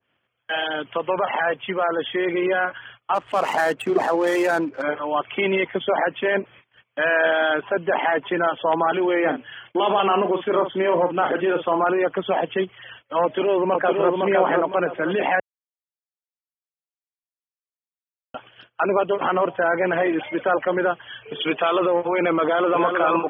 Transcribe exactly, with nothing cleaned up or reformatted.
toddoba xaaji baa la sheegayaa afar xaaji waxa weeyaan waa Kenya ka soo xajeen saddex xaajina Soomaali weeyaan labana anagu si rasmi ah hubnaa xajida Soomaaliya ka soo xajay oo tiradoodu markaas rasmi ah waxay noqonaysaa lix anigu hadda waxaan hortaaganahay isbitaal kamida isbitaalada weyn ee magaalada Maka